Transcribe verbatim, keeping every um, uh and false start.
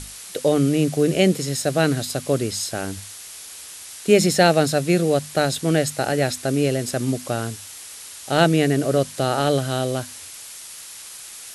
on niin kuin entisessä vanhassa kodissaan. Tiesi saavansa virua taas monesta ajasta mielensä mukaan. Aamiainen odottaa alhaalla.